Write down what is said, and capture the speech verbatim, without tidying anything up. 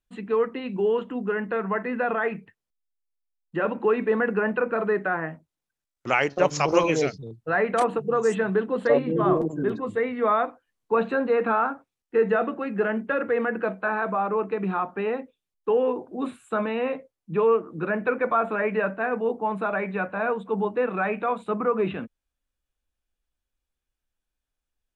Security goes to ग्रंटर, what is the right? जब कोई payment ग्रंटर कर देता है, right of subrogation, right of subrogation, बिल्कुल सही जवाब, बिल्कुल सही जवाब। क्वेश्चन ये था कि जब कोई ग्रंटर पेमेंट करता है बारोअर के बिहाफ पे, तो उस समय जो ग्रंटर के पास राइट जाता है वो कौन सा राइट जाता है? उसको बोलते हैं राइट ऑफ सब्रोगेशन।